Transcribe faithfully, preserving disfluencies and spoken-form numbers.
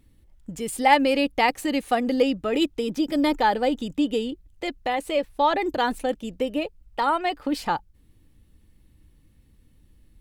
जिसलै मेरे tax refund लेई बड़ी तेजी कन्नै कारवाई कीती गेई ते पैसे फौरन ट्रांसफर कीते गे तां में खुश हा।